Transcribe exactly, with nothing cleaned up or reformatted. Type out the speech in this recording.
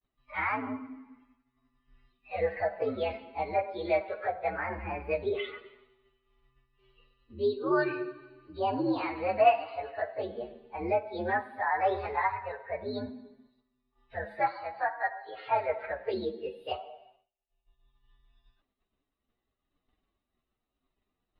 عن الخطية التي لا تقدم عنها ذبيحة. بيقول جميع ذبائح الخطية التي نص عليها العهد القديم تصح فقط في حالة خطية السهو.